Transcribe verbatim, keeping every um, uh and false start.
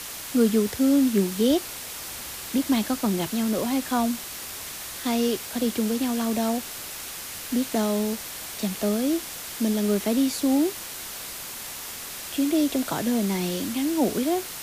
Người dù thương dù ghét, biết mai có còn gặp nhau nữa hay không, hay có đi chung với nhau lâu đâu. Biết đâu chàng tới mình là người phải đi xuống. Chuyến đi trong cõi đời này ngắn ngủi đó,